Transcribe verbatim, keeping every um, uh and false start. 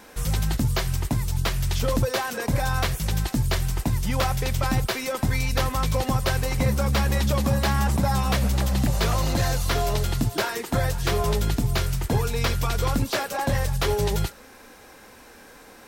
Trouble and the cops. You have to fight for your freedom and come out of the ghetto, cause the trouble not stop. Don't get slow, life retro. Only if a gunshot I let go.